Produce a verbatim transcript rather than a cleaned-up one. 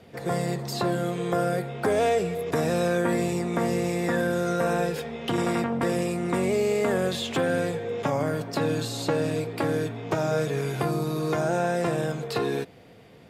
Me to my grave, bury me alive, keeping me astray. Hard to say goodbye to who I am today.